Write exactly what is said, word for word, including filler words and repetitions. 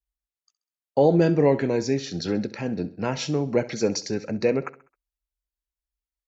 All member organizations are independent, national, representative, and democratic